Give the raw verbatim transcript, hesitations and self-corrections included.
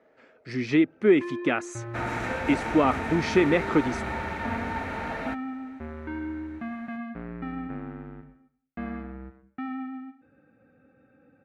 Jugé peu efficace. Espoir bouché mercredi soir.